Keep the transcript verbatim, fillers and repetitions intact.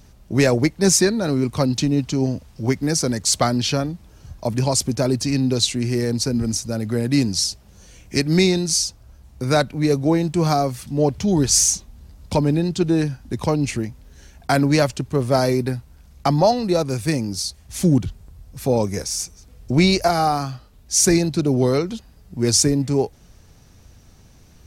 We are witnessing, and we will continue to witness, an expansion of the hospitality industry here in Saint Vincent and the Grenadines. It means that we are going to have more tourists coming into the, the country, and we have to provide, among the other things, food for our guests. We are saying to the world, we are saying to